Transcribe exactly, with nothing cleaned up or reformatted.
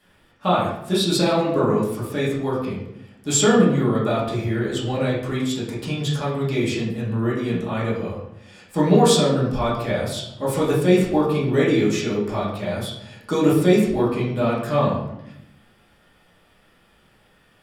Hi, this is Alan Burrow for Faith Working. The sermon you are about to hear is one I preached at the King's Congregation in Meridian, Idaho. For more sermon podcasts, or for the Faith Working radio show podcast, go to faith working dot com.